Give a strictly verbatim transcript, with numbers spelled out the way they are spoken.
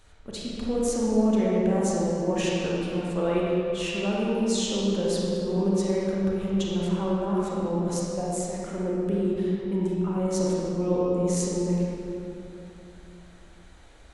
But he poured some water in a basin and washed them carefully, shrugging his shoulders with momentary comprehension of how laughable must that sacrament be in the eyes of the worldly cynic.